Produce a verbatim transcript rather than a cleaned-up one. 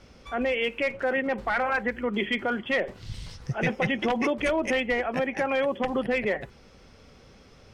અને એક એક કરીને પાડવા જેટલું ડિફિકલ્ટ છે. અને પછી થોબડું કેવું થઈ જાય, અમેરિકાનું એવું થોબડું થઈ જાય.